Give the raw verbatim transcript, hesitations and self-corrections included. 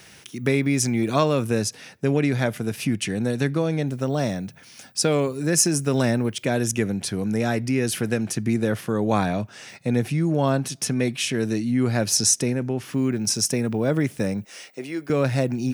babies and you eat all of this, then what do you have for the future? And they're, they're going into the land. So this is the land which God has given to them. The idea is for them to be there for a while. And if you want to make sure that you have sustainable food and sustainable everything, if you go ahead and eat